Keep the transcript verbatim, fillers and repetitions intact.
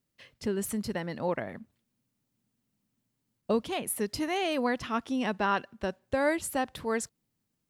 to listen to them in order. Okay, so today we're talking about the third step towards